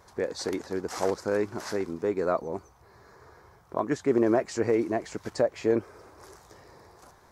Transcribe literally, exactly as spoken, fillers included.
Be able to see it through the polythene. That's even bigger, that one. But I'm just giving him extra heat and extra protection.